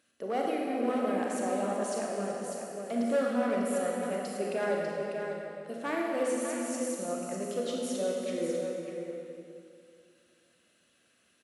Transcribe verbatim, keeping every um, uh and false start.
The weather grew warmer outside almost at once, and Phil Harmon's son went to the garden. The fireplaces ceased to smoke, and the kitchen stove drew.